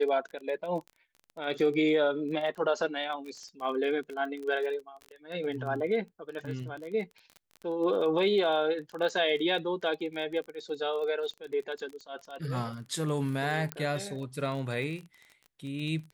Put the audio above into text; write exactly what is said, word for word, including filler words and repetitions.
आपसे बात कर लेता हूँ अ, क्योंकि अ, मैं थोड़ा-सा नया हूँ इस मामले में, प्लानिंग वगैरह के मामले में, इवेंट हुँ, वाले के, अपने फेस्ट हुँ, वाले के। तो अ, वही अ, थोड़ा-सा आइडिया दो ताकि मैं भी अपने सुझाव वगैरह उस पे देता चलूँ साथ-साथ में। हाँ, चलो तो मैं क्या कैसे सोच रहा हूँ भाई कि